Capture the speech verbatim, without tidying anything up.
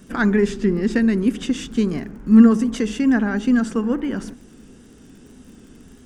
v angličtině, že není v češtině. Mnozí Češi naráží na slovo diaspora.